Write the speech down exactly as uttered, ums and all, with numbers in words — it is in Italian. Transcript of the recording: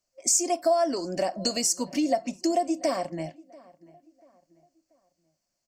Si recò a Londra, dove scoprì la pittura di Turner.